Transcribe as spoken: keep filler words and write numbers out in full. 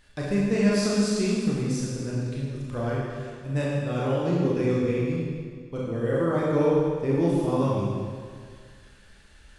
I think they have some esteem for me, said the Mendicant with pride, and that not only will they obey me, but wherever I go, they will follow me.